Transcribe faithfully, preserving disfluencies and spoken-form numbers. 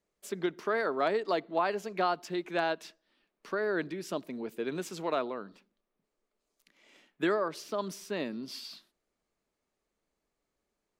It's a good prayer, right? Like, why doesn't God take that prayer and do something with it? And this is what I learned. There are some sins